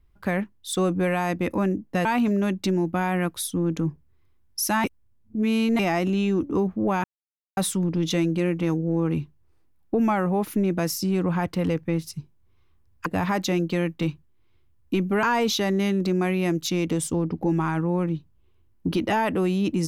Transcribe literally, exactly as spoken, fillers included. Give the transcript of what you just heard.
Abubakar sobiraaɓe on da Ibrahim noddi Mubarak suudu. Sani Amina e Aliyu ɗo huwa ha suudu jangirde woore. Umar hofni Basiru ha telepeti daga ha jangirde. Ibrahim Aisha neldi Maryam ceede sodugo marori. Giɗaɗo yiɗi